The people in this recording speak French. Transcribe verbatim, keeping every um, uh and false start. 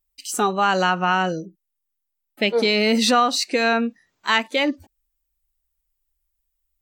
puis qui s'en va à Laval. Fait que, mm. genre, je suis comme, à quel point